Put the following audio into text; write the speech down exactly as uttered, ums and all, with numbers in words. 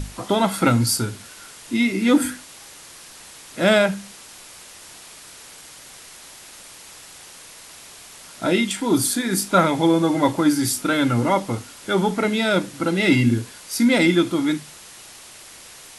Tô na França. E, e eu... É... Aí, tipo, se está rolando alguma coisa estranha na Europa, eu vou pra minha, pra minha ilha. Se minha ilha eu tô vendo...